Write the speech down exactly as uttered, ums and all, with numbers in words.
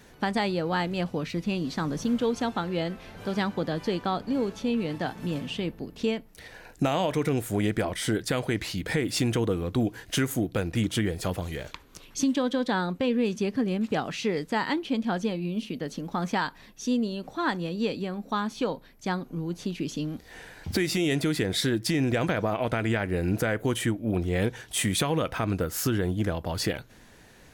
凡在野外灭火十天以上的新州消防员都将获得最高六千元的免税补贴。南澳州政府也表示，将会匹配新州的额度支付本地支援消防员。新州州长贝瑞杰克连表示，在安全条件允许的情况下，悉尼跨年夜烟花秀将如期举行。最新研究显示，近两百万澳大利亚人在过去五年取消了他们的私人医疗保险。